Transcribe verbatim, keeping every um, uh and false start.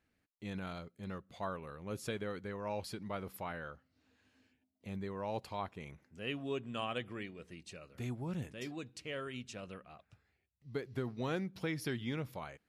in a in a parlor. Let's say they were, they were all sitting by the fire, and they were all talking. They would not agree with each other. They wouldn't. They would tear each other up. But the one place they're unified